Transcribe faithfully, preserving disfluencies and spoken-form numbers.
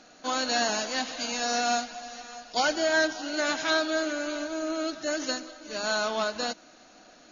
ولا يحيى قد أفلح من تزكى وذكر